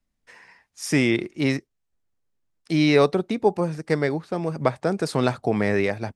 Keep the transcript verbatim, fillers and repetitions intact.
Sí, y, y otro tipo pues que me gusta mu- bastante son las comedias. Las